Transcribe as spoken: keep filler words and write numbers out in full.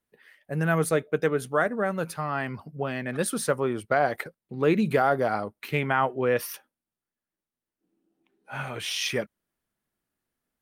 And then I was like, but there was right around the time when, and this was several years back, Lady Gaga came out with, oh shit.